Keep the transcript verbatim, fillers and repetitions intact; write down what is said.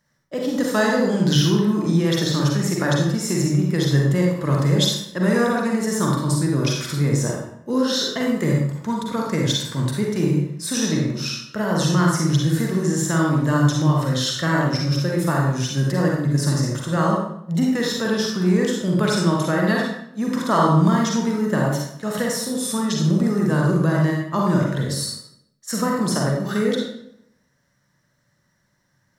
É quinta-feira, um de julho, e estas são as principais notícias e dicas da DECO Proteste, a maior organização de consumidores portuguesa. Hoje, em deco ponto proteste ponto pt, sugerimos prazos máximos de fidelização e dados móveis caros nos tarifários de telecomunicações em Portugal, dicas para escolher um personal trainer e o portal Mais Mobilidade, que oferece soluções de mobilidade urbana ao melhor preço. Se vai começar a correr,